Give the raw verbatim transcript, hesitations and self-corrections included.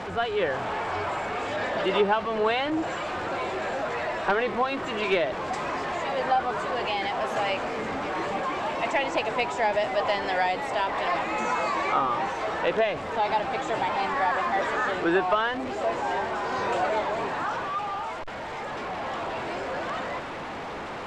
Lightyear, did you help him win? How many points did you get? She was level two again. It was like, I tried to take a picture of it, but then the ride stopped and it went. Oh. Hey, Pei. So I got a picture of my hand grabbing her. So was it fun?